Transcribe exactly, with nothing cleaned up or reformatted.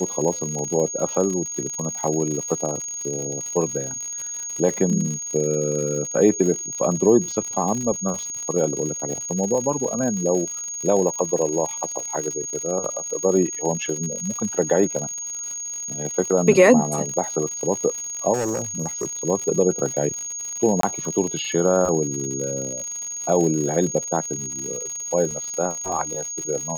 المفروض خلاص الموضوع اتقفل والتليفون اتحول لقطعة خردة يعني. لكن في في اي تليفون في اندرويد بصفة عامة بنفس الطريقة اللي بقولك عليها، فالموضوع برضو امان. لو لو لا قدر الله حصل حاجة زي كده هتقدري، هو مش ممكن ترجعيه كمان. يعني الفكرة ان مع مع بجد بحث الاتصالات، اه والله مع بحث الاتصالات تقدري ترجعيه طول ما معاكي فاتورة الشراء وال او العلبة بتاعت الموبايل نفسها عليها سيريال